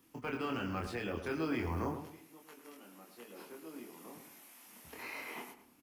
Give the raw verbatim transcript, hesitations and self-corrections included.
No perdonan, Marcela, usted lo dijo, ¿no?